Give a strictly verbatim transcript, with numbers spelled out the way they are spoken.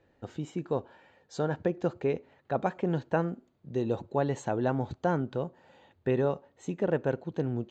lo físico son aspectos que capaz que no están de los cuales hablamos tanto, pero sí que repercuten mucho